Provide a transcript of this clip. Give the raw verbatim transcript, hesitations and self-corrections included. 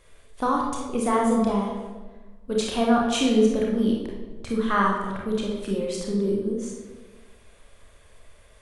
Thought is as a death, which cannot choose but weep to have that which it fears to lose.